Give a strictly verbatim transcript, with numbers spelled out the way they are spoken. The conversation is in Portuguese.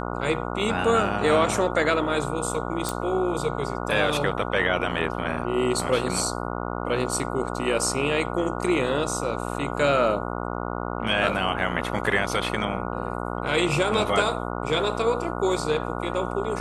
Aí pipa, ah. eu acho uma pegada mais vou só com minha esposa, coisa e tal. É, acho que é outra pegada mesmo, é. Isso, pra gente, pra gente se curtir assim. Aí com criança fica... É, não, realmente com criança acho que não... Aí já não Natal, vai. já Natal é outra coisa, né? Porque dá um pulinho